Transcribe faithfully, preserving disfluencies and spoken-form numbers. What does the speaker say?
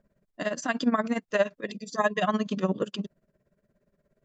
Eee, sanki magnet de böyle güzel bir anı gibi olur gibi.